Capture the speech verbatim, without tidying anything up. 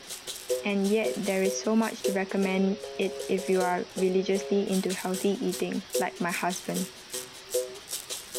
And yet there is so much to recommend it if you are religiously into healthy eating, like my husband.